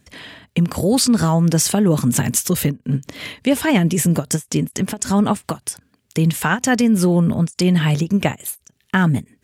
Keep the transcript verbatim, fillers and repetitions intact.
im großen Raum des Verlorenseins zu finden. Wir feiern diesen Gottesdienst im Vertrauen auf Gott, den Vater, den Sohn und den Heiligen Geist. Amen.